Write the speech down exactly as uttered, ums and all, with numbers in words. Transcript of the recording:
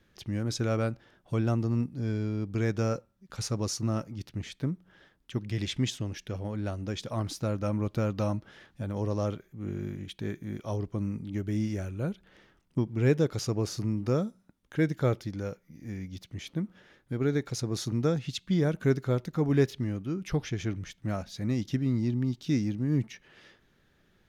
gitmiyor. Mesela ben Hollanda'nın e, Breda kasabasına gitmiştim. Çok gelişmiş sonuçta Hollanda, işte Amsterdam, Rotterdam, yani oralar e, işte e, Avrupa'nın göbeği yerler. Bu Breda kasabasında kredi kartıyla e, gitmiştim. Ve Breda kasabasında hiçbir yer kredi kartı kabul etmiyordu. Çok şaşırmıştım ya, sene iki bin yirmi iki yirmi üç.